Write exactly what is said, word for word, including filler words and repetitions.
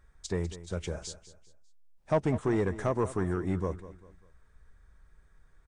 stage, such as helping create a cover for your ebook,